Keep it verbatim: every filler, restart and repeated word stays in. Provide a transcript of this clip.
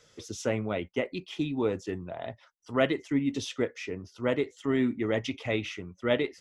it's the same way. Get your keywords in there, thread it through your description, thread it through your education, thread it